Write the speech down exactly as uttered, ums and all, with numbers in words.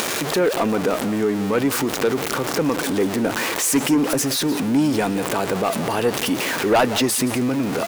enter ꯑꯃꯗ ꯃꯤꯑꯣꯏ ꯃꯔꯤꯐꯨ ꯇꯔꯨꯛ ꯈꯛꯇꯃꯛ ꯂꯩꯗꯨꯅ ꯁꯤꯛꯀꯤꯝ ꯑꯁꯤꯁꯨ ꯃꯤ ꯌꯥꯝꯅ ꯇꯥꯗꯕ ꯚꯥꯔꯠꯀꯤ ꯔꯥꯖ꯭ꯌꯁꯤꯡꯒꯤ ꯃꯅꯨꯡꯗ